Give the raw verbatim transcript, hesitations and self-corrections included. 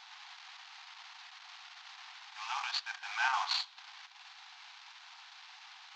You'll notice that the mouse